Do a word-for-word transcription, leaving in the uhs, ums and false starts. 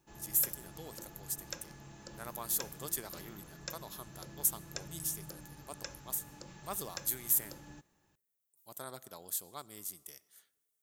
実績などを比較をしてみて、ななばん勝負どちらが有利なのかの判断の参考にしていただければと思います。まずは順位戦。渡辺明王将が名人で、